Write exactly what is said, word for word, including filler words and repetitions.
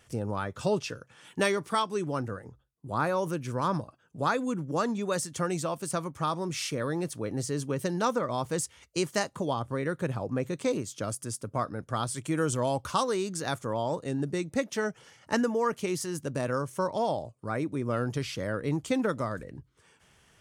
D N Y culture. Now, you're probably wondering, why all the drama? Why would one U S attorney's office have a problem sharing its witnesses with another office if that cooperator could help make a case? Justice Department prosecutors are all colleagues, after all, in the big picture, and the more cases, the better for all, right? We learn to share in kindergarten.